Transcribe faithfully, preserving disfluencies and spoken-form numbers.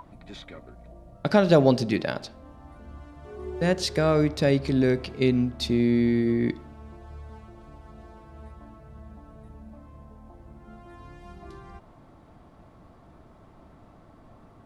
discovered. I kind of don't want to do that. Let's go take a look into...